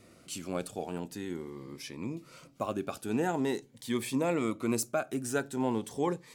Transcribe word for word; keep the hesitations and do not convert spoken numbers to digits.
qui vont être orientés euh, chez nous par des partenaires, mais qui au final euh, connaissent pas exactement notre rôle